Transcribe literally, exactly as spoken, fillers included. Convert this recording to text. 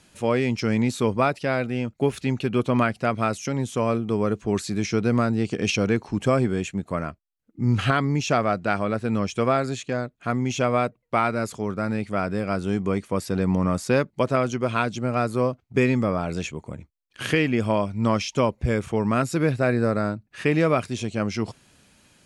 فای اینچوینی صحبت کردیم، گفتیم که دو تا مکتب هست. چون این سوال دوباره پرسیده شده من یک اشاره کوتاهی بهش میکنم. هم می شود در حالت ناشتا ورزش کرد، هم می شود بعد از خوردن یک وعده غذایی با یک فاصله مناسب با توجه به حجم غذا بریم و ورزش بکنیم. خیلی ها ناشتا پرفورمنس بهتری دارن، خیلی ها وقتی شکمشون